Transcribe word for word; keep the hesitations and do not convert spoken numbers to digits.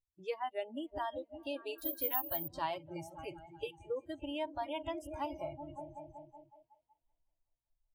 यह रन्नी तालुक के बेचूचिरा पंचायत में स्थित एक लोकप्रिय पर्यटन स्थल है।